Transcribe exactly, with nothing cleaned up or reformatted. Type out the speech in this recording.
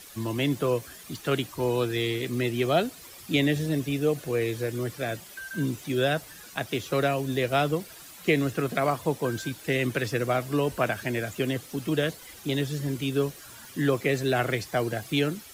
momento histórico de medieval, y en ese sentido pues nuestra ciudad atesora un legado que nuestro trabajo consiste en preservarlo para generaciones futuras, y en ese sentido lo que es la restauración